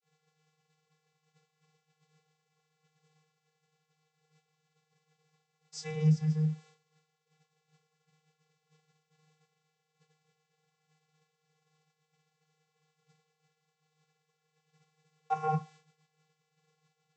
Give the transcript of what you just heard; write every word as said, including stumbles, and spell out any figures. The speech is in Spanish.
Sí, sí, sí. Ajá.